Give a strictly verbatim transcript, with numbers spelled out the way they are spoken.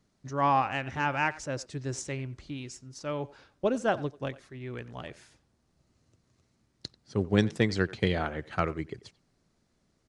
draw and have access to the same piece. And so what does that look like for you in life? So when things are chaotic, how do we get through?